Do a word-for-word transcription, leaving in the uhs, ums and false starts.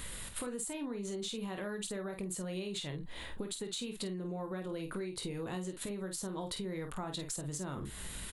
For the same reason she had urged their reconciliation, which the chieftain the more readily agreed to, as it favored some ulterior projects of his own.